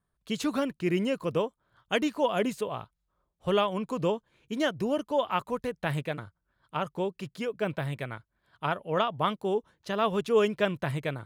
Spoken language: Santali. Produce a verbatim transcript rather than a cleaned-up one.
ᱠᱤᱪᱷᱩᱜᱟᱱ ᱠᱤᱨᱤᱧᱤᱭᱟᱹ ᱠᱚᱫᱚ ᱟᱹᱰᱤ ᱠᱚ ᱟᱹᱲᱤᱥᱚᱜᱼᱟ ᱾ ᱦᱚᱞᱟ ᱩᱱᱠᱩ ᱫᱚ ᱤᱧᱟᱹᱜ ᱫᱩᱣᱟᱹᱨ ᱠᱚ ᱟᱠᱳᱴ ᱮᱫ ᱛᱟᱦᱮᱸ ᱠᱟᱱᱟ ᱟᱨ ᱠᱚ ᱠᱤᱠᱭᱟᱹᱜ ᱠᱟᱱ ᱛᱟᱦᱮᱸ ᱠᱟᱱᱟ ᱟᱨ ᱚᱲᱟᱜ ᱵᱟᱝ ᱠᱚ ᱪᱟᱞᱟᱣ ᱦᱚᱪᱚ ᱟᱹᱧ ᱠᱟᱱ ᱛᱟᱦᱮᱸ ᱠᱟᱱᱟ ᱾